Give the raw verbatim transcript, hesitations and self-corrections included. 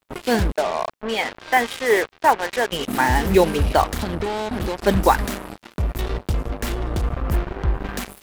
份的面，但是在我们这里蛮有名的，很多很多分馆。